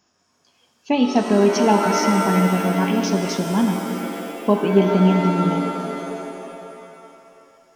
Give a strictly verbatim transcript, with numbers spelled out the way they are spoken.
Faith aprovecha la ocasión para interrogarlo sobre su hermano, Pop y el teniente Mullen.